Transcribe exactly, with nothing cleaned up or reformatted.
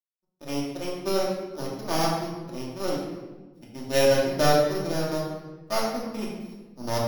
três três dois, oito nove três oito. Se quiser ajudar o programa, faça o Pix.